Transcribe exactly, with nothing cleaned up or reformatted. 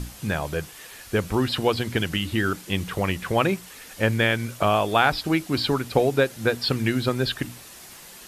now that, that Bruce wasn't going to be here in twenty twenty. And then uh, last week was sort of told that, that some news on this could